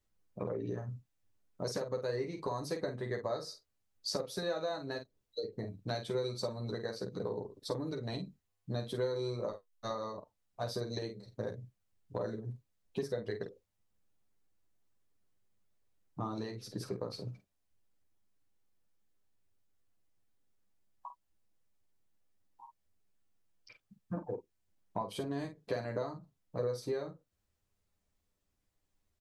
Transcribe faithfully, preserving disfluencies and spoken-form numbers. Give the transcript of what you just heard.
वही है। वैसे आप बताइए कि कौन से कंट्री के पास सबसे ज्यादा नेचुरल समुद्र कह सकते हो, समुद्र नहीं, नेचुरल ऐसे लेक है वर्ल्ड में, किस कंट्री के? हाँ, लेक किसके पास है? ऑप्शन है कनाडा, रसिया,